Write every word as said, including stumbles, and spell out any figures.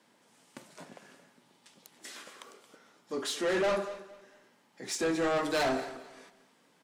Look straight up, extend your arms down.